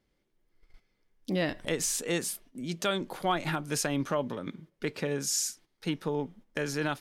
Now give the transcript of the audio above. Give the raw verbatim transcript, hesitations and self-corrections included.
Yeah. It's, it's, you don't quite have the same problem because people, there's enough